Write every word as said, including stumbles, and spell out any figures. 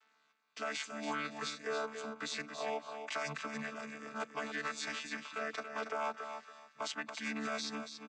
Gleichwohl ist er so ein bisschen auch Kleinkrimineller. Hat man hier eine Zeche gekleidet, hat man da was mitgehen lassen.